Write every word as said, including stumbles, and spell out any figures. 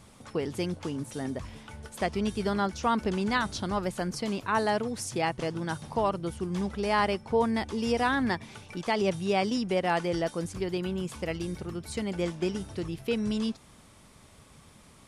Wales e in Queensland. Stati Uniti, Donald Trump minaccia nuove sanzioni alla Russia, apre ad un accordo sul nucleare con l'Iran. Italia via libera del Consiglio dei Ministri all'introduzione del delitto di femminicidio.